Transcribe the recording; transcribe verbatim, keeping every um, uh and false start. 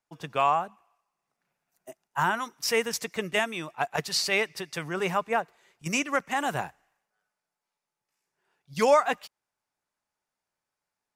to God. I don't say this to condemn you. I, I just say it to, to really help you out. You need to repent of that. You're a